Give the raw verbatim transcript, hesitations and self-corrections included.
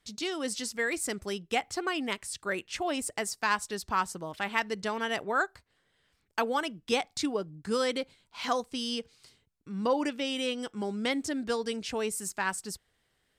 to do is just very simply get to my next great choice as fast as possible. If I had the donut at work, I want to get to a good, healthy, motivating, momentum-building choice as fast as possible.